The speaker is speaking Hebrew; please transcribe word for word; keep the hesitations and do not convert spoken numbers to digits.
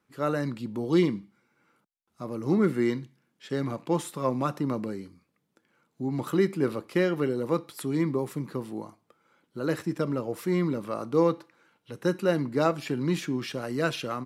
נקרא להם גיבורים, אבל הוא מבין שהם הפוסט-טראומטיים הבאים. הוא מחליט לבקר וללוות פצועים באופן קבוע, ללכת איתם לרופאים, לוועדות, לתת להם גב של מישהו שהיה שם